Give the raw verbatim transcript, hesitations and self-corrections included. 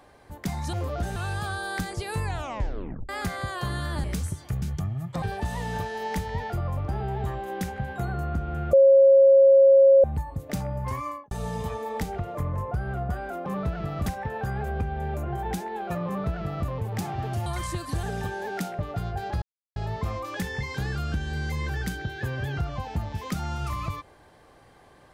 So close your eyes. Won't you close?